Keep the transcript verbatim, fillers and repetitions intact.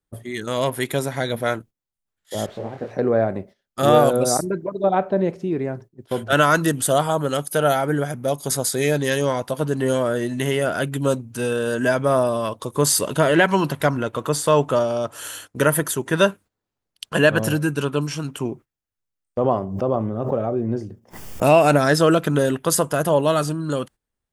في اه في كذا حاجة فعلا. فبصراحه كانت حلوه يعني. اه بس وعندك برضه العاب تانية كتير يعني، اتفضل. انا عندي بصراحة من اكتر الالعاب اللي بحبها قصصيا يعني، واعتقد ان هي ان هي اجمد آه، لعبة كقصة، كلعبة متكاملة كقصة وكجرافيكس وكده، لعبة اه Red Dead Redemption اتنين. طبعا طبعا، من اقوى الالعاب اللي نزلت. اه انا عايز اقول لك ان القصة بتاعتها والله العظيم لو